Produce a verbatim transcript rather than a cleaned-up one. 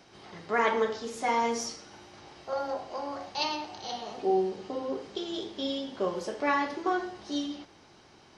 And Brad Monkey says, ooh, ooh, eh, eh. Ooh, ooh, ee, ee, goes a Brad Monkey.